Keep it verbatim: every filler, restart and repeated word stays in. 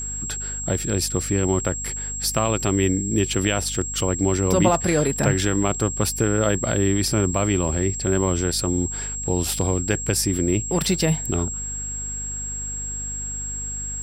aj, aj s tou firmou, tak stále tam je niečo viac, čo človek môže robiť. To bola priorita. Takže ma to proste aj, aj vyslovene bavilo, hej. To nebolo, že som bol z toho depresívny. Určite. No.